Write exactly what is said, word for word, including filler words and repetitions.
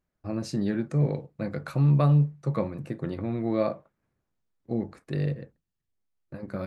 話によると、なんか看板とかも結構日本語が多くて、なんか